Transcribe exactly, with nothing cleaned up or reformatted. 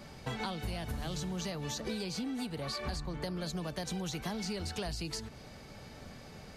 Al teatre, als museus, llegim llibres, escoltem les novetats musicals i els clàssics.